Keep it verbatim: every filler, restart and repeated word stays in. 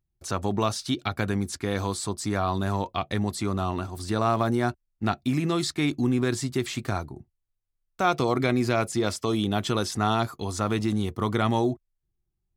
sa v oblasti akademického, sociálneho a emocionálneho vzdelávania na Illinoiskej univerzite v Chicagu. Táto organizácia stojí na čele snách o zavedenie programov,